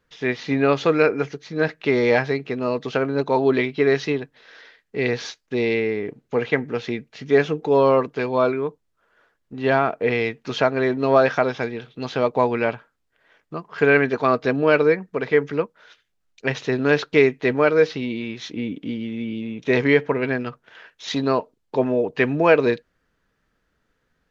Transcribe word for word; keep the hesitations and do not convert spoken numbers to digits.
Si, si no son la- las toxinas que hacen que no tu sangre no coagule, ¿qué quiere decir? Este, por ejemplo, si, si tienes un corte o algo, ya eh, tu sangre no va a dejar de salir, no se va a coagular, ¿no? Generalmente cuando te muerden, por ejemplo, este, no es que te muerdes y, y, y te desvives por veneno, sino como te muerde